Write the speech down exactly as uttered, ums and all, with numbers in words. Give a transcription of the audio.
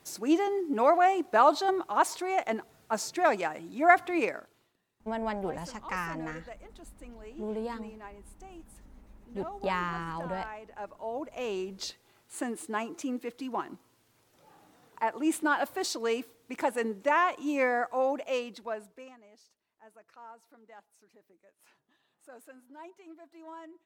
Sweden, Norway, Belgium, Austria, and Australia year after year. มันวันหยุดราชการนะรู้หรือยังหยุดยาวด้วย of old age since nineteen fifty-one. At least not officially, because in that year old age was banished as a cause from death certificates. So since nineteen fifty-one,